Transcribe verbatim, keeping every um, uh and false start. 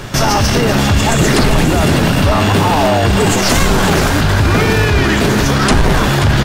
About this, have you joined us from all